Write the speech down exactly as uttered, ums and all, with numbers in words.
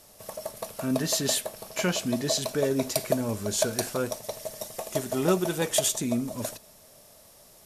and this is, trust me, this is barely ticking over, so if I give it a little bit of extra steam, of